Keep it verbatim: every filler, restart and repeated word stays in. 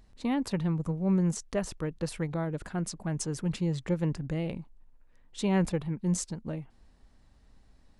She answered him with a woman's desperate disregard of consequences when she is driven to bay. She answered him instantly.